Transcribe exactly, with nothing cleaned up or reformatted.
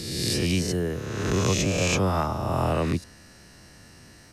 robiť čo a robiť